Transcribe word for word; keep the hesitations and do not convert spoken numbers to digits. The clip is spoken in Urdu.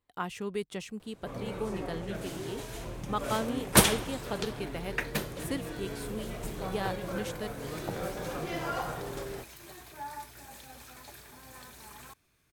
آشوب چشم کی پتھری کو نکلنے کے لیے مقامی حلقے قدر کے تحت صرف ایک سوئی یا نشتر